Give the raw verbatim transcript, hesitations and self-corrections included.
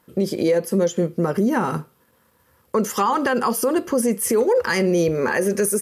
nicht eher zum Beispiel mit Maria? Und Frauen dann auch so eine Position einnehmen, also das ist